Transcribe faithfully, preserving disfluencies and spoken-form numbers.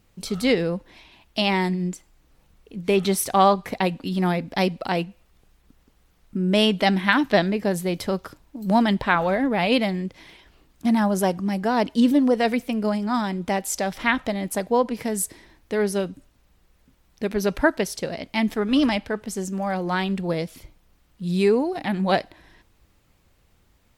to do. And they just all, I, you know, I, I, I made them happen because they took woman power, right? And and I was like, my God, even with everything going on, that stuff happened. And it's like, well, because there was a there was a purpose to it. And for me, my purpose is more aligned with you and what